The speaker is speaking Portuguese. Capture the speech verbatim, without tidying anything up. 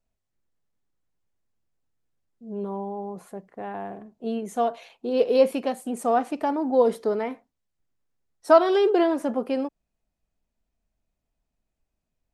Nossa, cara. E só e, e fica assim, só vai ficar no gosto, né? Só na lembrança, porque não.